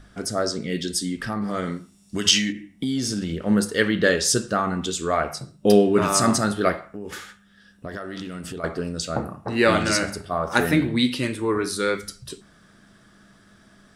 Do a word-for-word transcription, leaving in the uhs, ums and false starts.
advertising agency, you come home, would you easily, almost every day, sit down and just write? Or would it uh, sometimes be like, oof, like I really don't feel like doing this right now? Yeah, no. Just have to power through. I think weekends were reserved to